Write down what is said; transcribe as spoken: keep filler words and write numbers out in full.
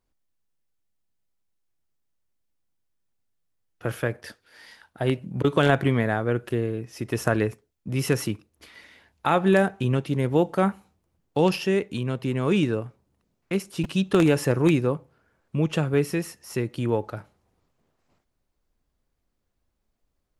Perfecto. Ahí voy con la primera, a ver que, si te sale. Dice así, habla y no tiene boca, oye y no tiene oído. Es chiquito y hace ruido, muchas veces se equivoca.